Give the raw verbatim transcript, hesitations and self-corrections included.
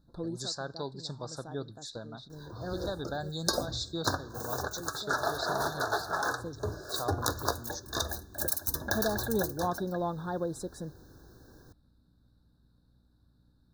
Ucuz harita olduğu için basabiliyordum tuşlarına. Peki abi ben yeni başlıyor sayılırım. Az buçuk bir şey biliyorsam ne yapıyorsun? Çağırma çok düşük. Pedestrian walking along Highway six and